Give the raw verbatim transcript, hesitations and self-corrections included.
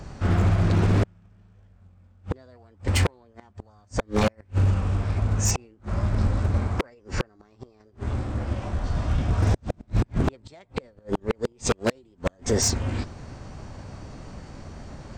Another one patrolling that blossom there. See, right in front of my hand. The objective of releasing ladybugs is